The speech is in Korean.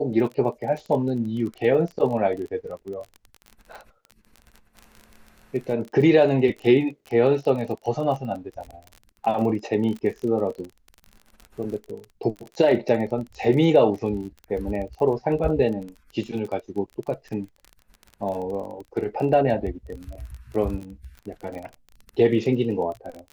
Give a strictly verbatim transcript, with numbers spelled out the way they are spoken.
꼭 이렇게밖에 할 수 없는 이유, 개연성을 알게 되더라고요. 일단 글이라는 게 개인, 개연성에서 벗어나서는 안 되잖아요. 아무리 재미있게 쓰더라도. 그런데 또 독자 입장에선 재미가 우선이기 때문에 서로 상반되는 기준을 가지고 똑같은 어, 글을 판단해야 되기 때문에 그런 약간의 갭이 생기는 것 같아요.